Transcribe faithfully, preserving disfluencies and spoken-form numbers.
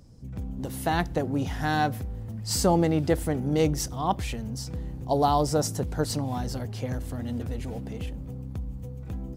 The fact that we have so many different M I Gs options allows us to personalize our care for an individual patient.